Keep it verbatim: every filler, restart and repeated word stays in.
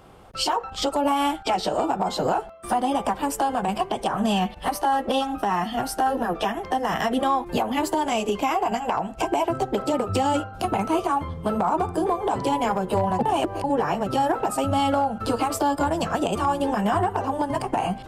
Sóc, sô-cô-la, trà sữa và bò sữa. Và đây là cặp hamster mà bạn khách đã chọn nè. Hamster đen và hamster màu trắng tên là albino. Dòng hamster này thì khá là năng động, các bé rất thích được chơi đồ chơi. Các bạn thấy không, mình bỏ bất cứ món đồ chơi nào vào chuồng là nó thu lại và chơi rất là say mê luôn. Chuột hamster coi nó nhỏ vậy thôi nhưng mà nó rất là thông minh đó các bạn.